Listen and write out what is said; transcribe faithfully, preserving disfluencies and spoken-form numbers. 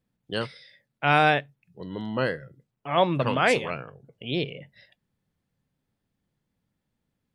Yeah. Uh, when the man. I'm the man. Around. Yeah.